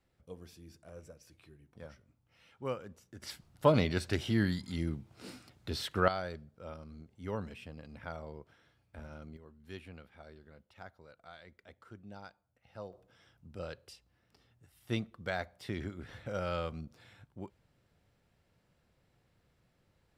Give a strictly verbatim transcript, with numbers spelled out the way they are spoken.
overseas as that security portion. Yeah. Well, it's, it's funny just to hear you describe um, your mission and how um, your vision of how you're going to tackle it. I, I could not help but think back to um,